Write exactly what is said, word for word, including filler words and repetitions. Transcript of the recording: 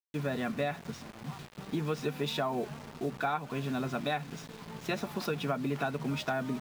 estiverem abertas e você fechar o, o carro com as janelas abertas, se essa função estiver habilitada como está habilitada